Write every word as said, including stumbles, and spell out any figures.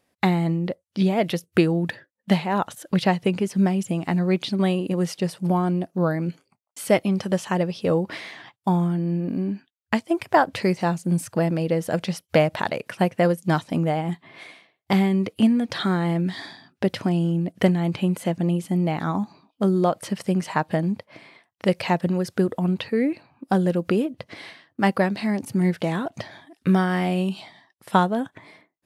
and, yeah, just build the house, which I think is amazing. And originally it was just one room set into the side of a hill on, I think, about two thousand square metres of just bare paddock. Like there was nothing there. And in the time between the nineteen seventies and now, lots of things happened. The cabin was built onto a little bit. My grandparents moved out. My father